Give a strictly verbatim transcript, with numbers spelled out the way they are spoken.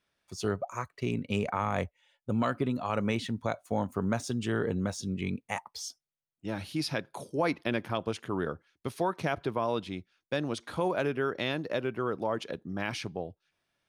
officer of Octane A I, the marketing automation platform for messenger and messaging apps. Yeah, he's had quite an accomplished career. Before Captivology, Ben was co-editor and editor-at-large at Mashable.